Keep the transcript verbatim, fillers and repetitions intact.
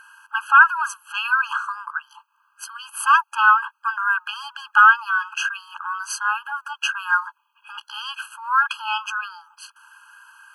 My father was very hungry, so he sat down under a baby banyan tree on the side of the trail and ate four tangerines.